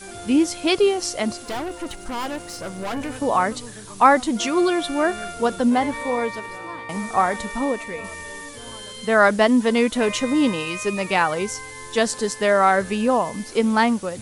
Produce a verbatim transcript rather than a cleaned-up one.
These hideous and delicate products of wonderful art are to jewelers' work what the metaphors of slang are to poetry. There are Benvenuto Cellinis in the galleys, just as there are Villons in language.